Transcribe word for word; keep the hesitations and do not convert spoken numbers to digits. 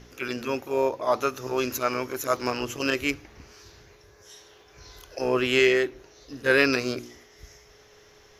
परिंदों को आदत हो इंसानों के साथ मानूस होने की और ये डरे नहीं।